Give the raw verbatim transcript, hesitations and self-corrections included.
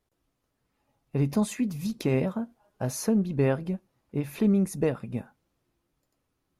Elle est ensuite vicaire à Sundbyberg et Flemingsberg.